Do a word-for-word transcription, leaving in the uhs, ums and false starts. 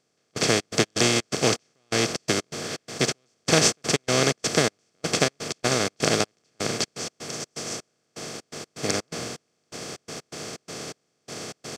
Okay, believe or try to. It was a test at your own expense. Okay, challenge. I like challenges. You know?